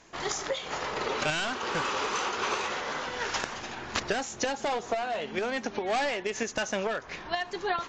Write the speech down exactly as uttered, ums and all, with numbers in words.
Huh? Just, just outside. We don't need to put. Why? This is doesn't work. We have to put on.